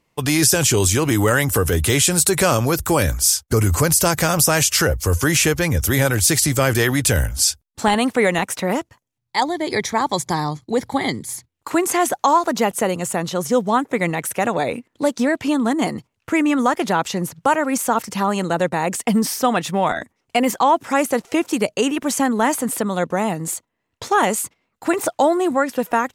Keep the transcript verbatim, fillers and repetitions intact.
The essentials you'll be wearing for vacations to come with Quince. Go to quince.com slash trip for free shipping and three sixty-five day returns. Planning for your next trip? Elevate your travel style with Quince. Quince has all the jet-setting essentials you'll want for your next getaway, like European linen, premium luggage options, buttery soft Italian leather bags, and so much more. And is all priced at fifty to eighty percent less than similar brands. Plus, Quince only works with factories